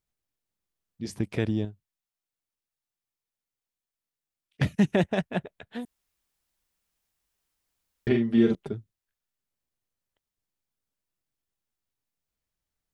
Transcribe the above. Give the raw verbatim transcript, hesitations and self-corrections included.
Destacaria. Reinvierto.